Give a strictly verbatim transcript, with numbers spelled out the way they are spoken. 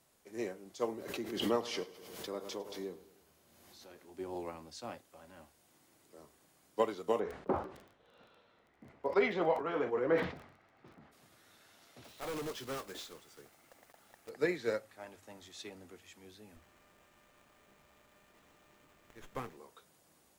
in here and told me to keep his mouth shut until I talk to you. So it will be all around the site by now. Well, body's a body. But these are what really worry me. I don't know much about this sort of thing. But these are... the kind of things you see in the British Museum. If bad luck,